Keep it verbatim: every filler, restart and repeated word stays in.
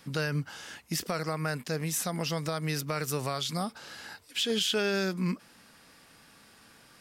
i z parlamentem, i z samorządami jest bardzo ważna. I przecież